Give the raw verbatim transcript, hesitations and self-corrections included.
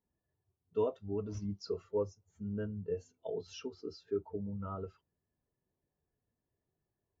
Dort wurde sie zur Vorsitzenden des Ausschusses für kommunale Fragen.